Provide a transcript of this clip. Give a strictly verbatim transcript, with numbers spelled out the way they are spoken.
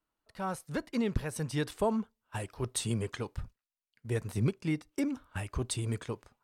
Podcast wird Ihnen präsentiert vom Heiko Theme Club. Werden Sie Mitglied im Heiko Theme Club.